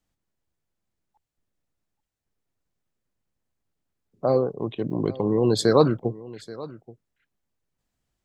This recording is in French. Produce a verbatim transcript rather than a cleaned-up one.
Ah ouais, ok, bon, bah tant mieux, on essaiera du coup.